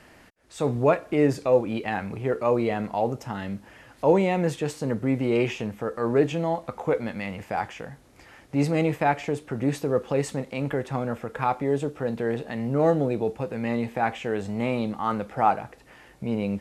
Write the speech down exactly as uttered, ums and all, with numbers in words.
So what is O E M? We hear O E M all the time. O E M is just an abbreviation for Original Equipment Manufacturer. These manufacturers produce the replacement ink or toner for copiers or printers and normally will put the manufacturer's name on the product, meaning